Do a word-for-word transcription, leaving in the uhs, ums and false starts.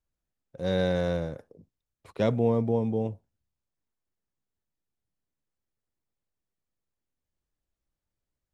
É, porque é bom, é bom, é bom.